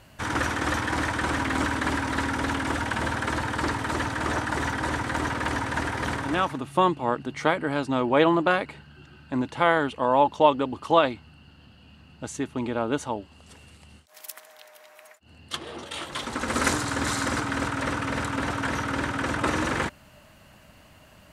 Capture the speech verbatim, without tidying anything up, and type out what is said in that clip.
And now for the fun part, the tractor has no weight on the back and the tires are all clogged up with clay. Let's see if we can get out of this hole.